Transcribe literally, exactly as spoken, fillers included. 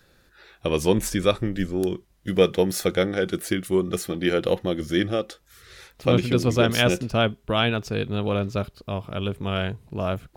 Aber sonst die Sachen, die so über Doms Vergangenheit erzählt wurden, dass man die halt auch mal gesehen hat. Zum Beispiel das, was er im ersten nett. Teil Brian erzählt, ne, wo er dann sagt, auch I live my life